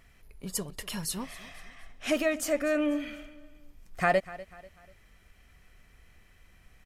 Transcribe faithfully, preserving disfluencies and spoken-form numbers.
이제 어떻게 하죠? 해결책은 다른...